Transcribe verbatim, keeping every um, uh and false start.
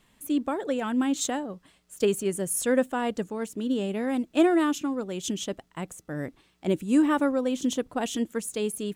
Stacey Bartley on my show. Stacey is a certified divorce mediator and international relationship expert. And if you have a relationship question for Stacey,